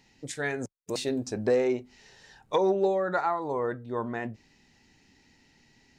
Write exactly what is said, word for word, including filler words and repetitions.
Translation today. O Lord, our Lord, your majesty